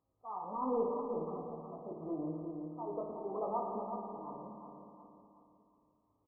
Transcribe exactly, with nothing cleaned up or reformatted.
ก่อนหน้านี้ก็เห็นคนปกติดีใครจะไปรู้แล้วว่าเขาเป็นแบบนั้น